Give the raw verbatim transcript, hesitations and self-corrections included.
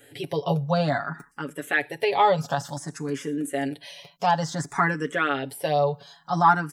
people aware of the fact that they are in stressful situations, and that is just part of the job. So a lot of